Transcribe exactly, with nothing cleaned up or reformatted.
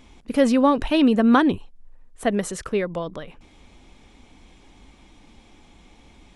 Because you won't pay me the money, said Missus Clear boldly.